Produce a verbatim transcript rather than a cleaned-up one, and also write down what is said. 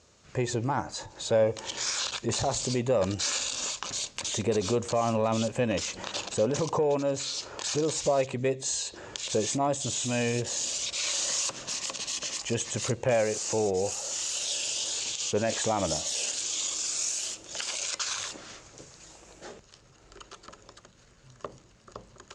piece of mat. So this has to be done to get a good final laminate finish. So little corners, little spiky bits, so it's nice and smooth, just to prepare it for the next laminate.